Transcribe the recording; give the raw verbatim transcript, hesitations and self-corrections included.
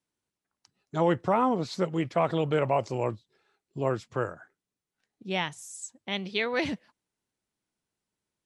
Now, we promised that we'd talk a little bit about the Lord's, Lord's Prayer. Yes. And here we